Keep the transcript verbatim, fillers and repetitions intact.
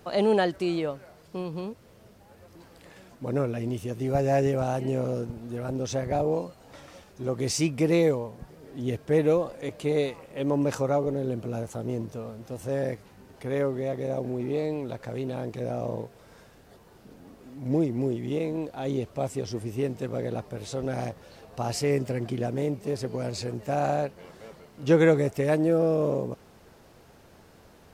En un altillo. Uh-huh. Bueno, la iniciativa ya lleva años llevándose a cabo. Lo que sí creo y espero es que hemos mejorado con el emplazamiento. Entonces creo que ha quedado muy bien, las cabinas han quedado muy muy bien, hay espacio suficiente para que las personas paseen tranquilamente, se puedan sentar. Yo creo que este año